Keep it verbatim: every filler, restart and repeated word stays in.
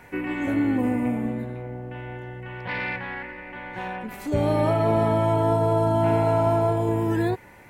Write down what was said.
the moon and float.